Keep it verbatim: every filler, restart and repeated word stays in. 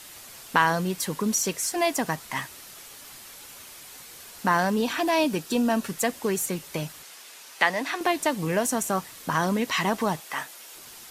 마음이 조금씩 순해져 갔다. 마음이 하나의 느낌만 붙잡고 있을 때 나는 한 발짝 물러서서 마음을 바라보았다.